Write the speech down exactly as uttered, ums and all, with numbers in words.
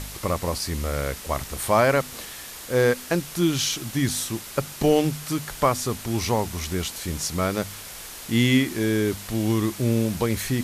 para a próxima quarta-feira. Antes disso, a ponte que passa pelos jogos deste fim de semana e por um Benfica